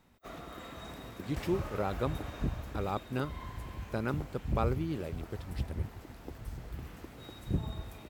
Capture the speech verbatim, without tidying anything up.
یہِ چھُ راگم، الاپنا، تنم تہٕ پلوی لائنہِ پٮ۪ٹھ مشتمل۔